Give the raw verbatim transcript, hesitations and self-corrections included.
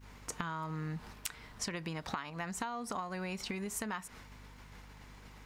um, sort of been applying themselves all the way through the semester.